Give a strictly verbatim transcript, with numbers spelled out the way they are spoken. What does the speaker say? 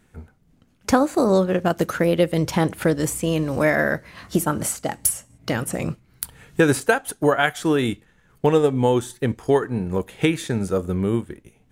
Tell us a little bit about the creative intent for the scene where he's on the steps dancing. Yeah, the steps were actually one of the most important locations of the movie.